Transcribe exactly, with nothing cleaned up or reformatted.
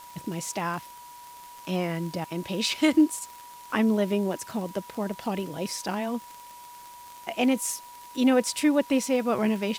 with my staff and, uh, and patients. I'm living what's called the porta potty lifestyle. And it's, you know, it's true what they say about renovation.